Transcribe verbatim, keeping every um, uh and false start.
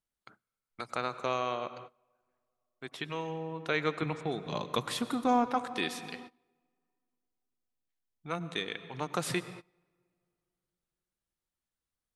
なかなか、うちの大学の方が学食がなくてですね。なんで、お腹すい、